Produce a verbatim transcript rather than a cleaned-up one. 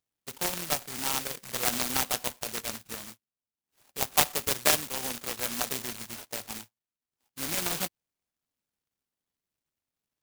seconda finale della neonata Coppa dei Campioni. L'ha fatto perdendo contro Real Madrid di Di Stefano. Nel